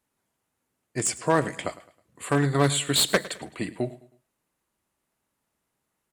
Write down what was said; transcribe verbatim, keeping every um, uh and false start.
It's a private club for only the most respectable people.